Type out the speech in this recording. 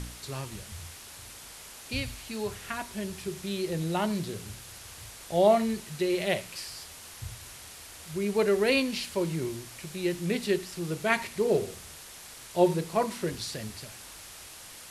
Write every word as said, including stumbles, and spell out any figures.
Slavia. If you happen to be in London on day X, we would arrange for you to be admitted through the back door of the conference center